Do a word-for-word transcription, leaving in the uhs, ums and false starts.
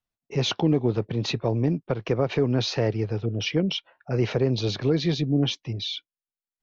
És coneguda principalment perquè va fer una sèrie de donacions a diferents esglésies i monestirs.